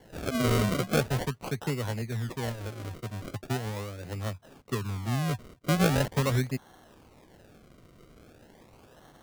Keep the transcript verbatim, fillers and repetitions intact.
Så kigger han ikke, og hun ser sådan over, at han har gjort noget lignende. Det er en masse huller hyggeligt.